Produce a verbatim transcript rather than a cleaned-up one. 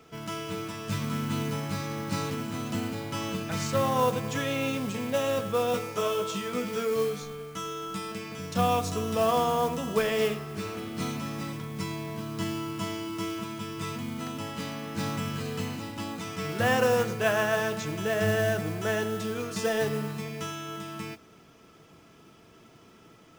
I saw the dreams you never thought you'd lose, tossed along the way. Letters that you never meant to send.